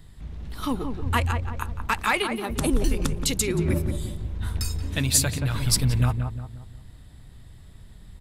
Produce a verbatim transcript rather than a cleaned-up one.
Oh, I, I, I, I didn't have anything to do with... Any second now, he's gonna not...